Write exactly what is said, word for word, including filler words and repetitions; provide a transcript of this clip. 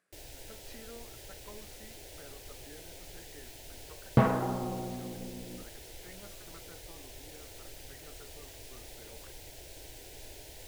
Está chido, está cozy, pero también es así que me choca que para que te tengas que meter todos los días, para que tengas esos este, objetivos.